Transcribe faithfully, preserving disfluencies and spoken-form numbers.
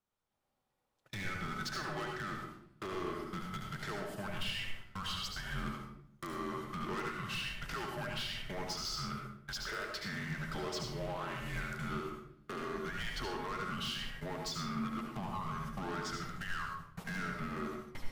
And uh, it's kind of like uh, uh, the, the California sheep versus the, uh, uh, the Idaho sheep. The California sheep wants its, uh, its pate and a glass of wine, and uh, uh, the Utah Idaho sheep wants uh, a burger and fries and a beer. And uh,